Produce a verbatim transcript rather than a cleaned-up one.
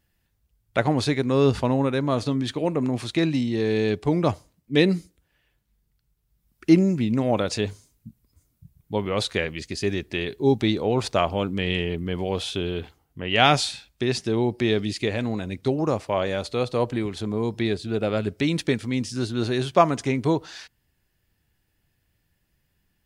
Der kommer sikkert noget fra nogle af dem, og sådan, vi skal rundt om nogle forskellige øh, punkter. Men inden vi når dertil, hvor vi også skal, vi skal sætte et øh, O B All-Star-hold med, med, vores, øh, med jeres bedste O B'er, vi skal have nogle anekdoter fra jeres største oplevelse med O B og så videre. Der har været lidt benspænd fra min side og så videre, så jeg synes bare, man skal hænge på.